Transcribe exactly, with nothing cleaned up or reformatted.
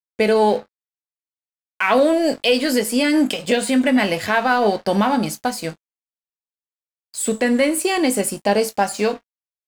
pero aún ellos decían que yo siempre me alejaba o tomaba mi espacio. Su tendencia a necesitar espacio